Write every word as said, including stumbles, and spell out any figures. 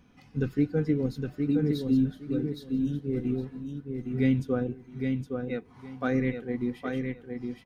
The frequency was the frequency was previously E radio, E radio Gainesville, Gainesville, yep. Pirate radio, pirate radio.